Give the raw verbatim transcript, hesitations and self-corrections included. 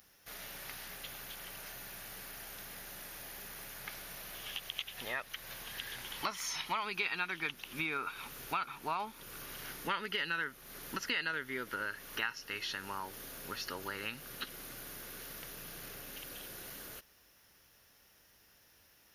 Yep. Let's, why don't we get another good view, why, well, why don't we get another, let's get another view of the gas station while we're still waiting.